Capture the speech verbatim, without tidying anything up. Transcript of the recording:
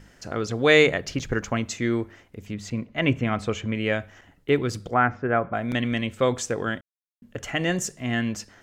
I was away at Teach Better twenty-two. If you've seen anything on social media, it was blasted out by many, many folks that were in attendance, and